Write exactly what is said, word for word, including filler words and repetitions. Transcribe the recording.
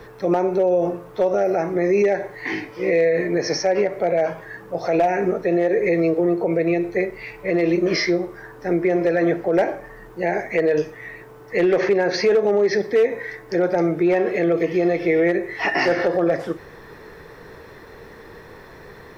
tomando todas las medidas eh, necesarias para ojalá no tener eh, ningún inconveniente en el inicio también del año escolar, ya en el en lo financiero, como dice usted, pero también en lo que tiene que ver, ¿cierto?, con la estructura